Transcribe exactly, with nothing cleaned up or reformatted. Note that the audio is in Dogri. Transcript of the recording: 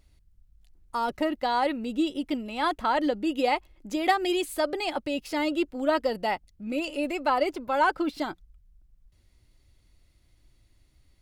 आखरकार मिगी इक नेहा थाह्र लब्भी गेआ ऐ जेह्ड़ा मेरी सभनें अपेक्षाएं गी पूरा करदा ऐ। में एह्दे बारे च बड़ा खुश आं।